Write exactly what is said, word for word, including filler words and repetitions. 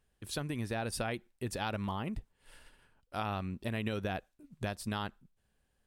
if something is out of sight, it's out of mind. Um, and I know that that's not